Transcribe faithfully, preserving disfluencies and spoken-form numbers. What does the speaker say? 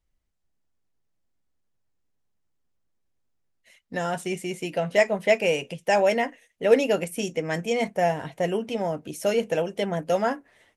No, sí, sí, sí, confía, confía que, que está buena. Lo único que sí, te mantiene hasta, hasta el último episodio, hasta la última toma.